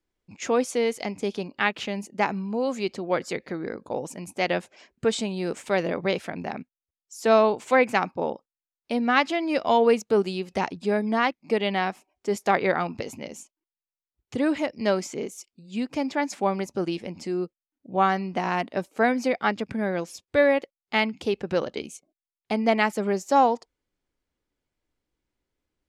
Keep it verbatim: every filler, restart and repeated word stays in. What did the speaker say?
choices and taking actions that move you towards your career goals instead of pushing you further away from them. So, for example, imagine you always believe that you're not good enough to start your own business. Through hypnosis, you can transform this belief into one that affirms your entrepreneurial spirit and capabilities. And then as a result,